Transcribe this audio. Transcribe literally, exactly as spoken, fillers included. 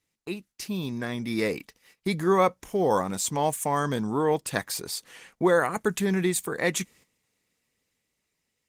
eighteen ninety-eight. He grew up poor on a small farm in rural Texas, where opportunities for education